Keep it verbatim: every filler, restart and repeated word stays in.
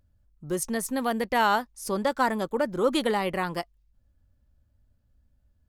பிசினஸ்னு வந்துட்டா சொந்தக்காரங்க கூட துரோகிகள் ஆயிடுறாங்க.